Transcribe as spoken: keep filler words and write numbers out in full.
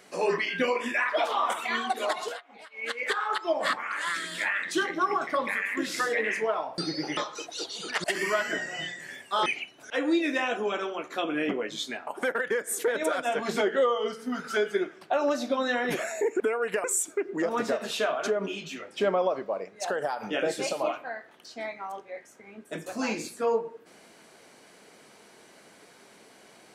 Obi don't like Jim Brewer comes with free training as well. For the record. Um, I weeded out who I don't want coming anyway just now. There it is. Fantastic. Anyone that was like, oh, it's too insensitive. I don't want you going there anyway. There we go. We I don't want you at the show. I don't Jim, need you. Jim, I love you, buddy. Yes. It's great having you. Yeah, Thank you so much. Thank you for sharing all of your experiences. And please, go